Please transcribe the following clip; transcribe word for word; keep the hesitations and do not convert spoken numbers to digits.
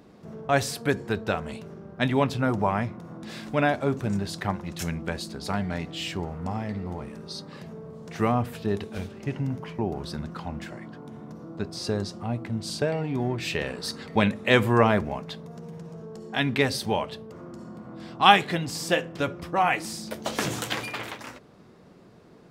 I spit the dummy. And you want to know why? When I opened this company to investors, I made sure my lawyers drafted a hidden clause in the contract that says I can sell your shares whenever I want. And guess what? I can set the price.